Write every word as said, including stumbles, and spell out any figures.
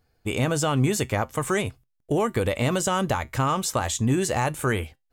the Amazon Music app for free, or go to amazon dot com slash news ad free.